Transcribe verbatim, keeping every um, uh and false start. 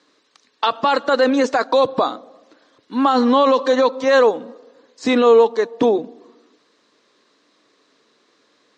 Aparta de mí esta copa, mas no lo que yo quiero, sino lo que tú